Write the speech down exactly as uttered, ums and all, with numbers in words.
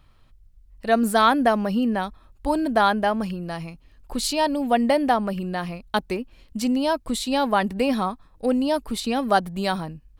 ਰਮਜ਼ਾਨ ਦਾ ਮਹੀਨਾ ਪੁੰਨ-ਦਾਨ ਦਾ ਮਹੀਨਾ ਹੈ, ਖੁਸ਼ੀਆਂ ਨੂੰ ਵੰਡਣ ਦਾ ਮਹੀਨਾ ਹੈ ਅਤੇ ਜਿੰਨੀਆਂ ਖੁਸ਼ੀਆਂ ਵੰਡਦੇ ਹਾਂ, ਓਨੀਆਂ ਖੁਸ਼ੀਆਂ ਵੱਧਦੀਆਂ ਹਨ।